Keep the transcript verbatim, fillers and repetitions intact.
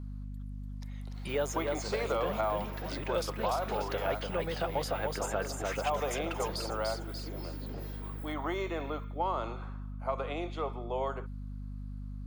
We can see, though, how the Bible drei Kilometer außerhalb des Salzburger Stadtzentrums. We read in Luke one how the angel of the Lord